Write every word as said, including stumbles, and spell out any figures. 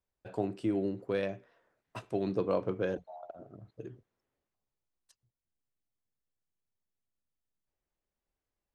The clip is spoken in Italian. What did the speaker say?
con chiunque, appunto proprio per per